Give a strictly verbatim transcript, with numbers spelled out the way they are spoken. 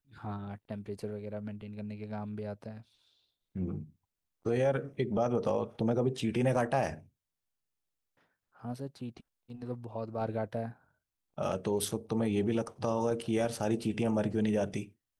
हाँ, टेम्परेचर वगैरह मेंटेन करने के काम भी आता है। हम्म। तो यार एक बात बताओ, तुम्हें कभी चींटी ने काटा है? हाँ सर, चींटी ने तो बहुत बार काटा है। अ, तो उस वक्त तुम्हें ये भी लगता होगा कि यार सारी चींटियां मर क्यों नहीं जाती।